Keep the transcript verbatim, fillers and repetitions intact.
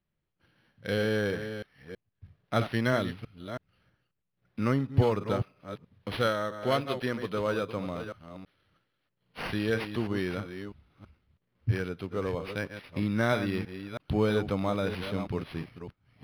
Eh, al final, no importa, o sea, cuánto tiempo te vaya a tomar, si es tu vida, y eres tú que lo vas a hacer, y nadie puede tomar la decisión por ti.